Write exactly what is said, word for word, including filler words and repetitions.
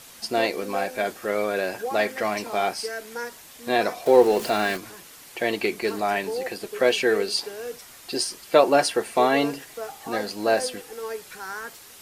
last night with my iPad Pro at a life drawing class, and I had a horrible time trying to get good lines because the pressure was just felt less refined and there was less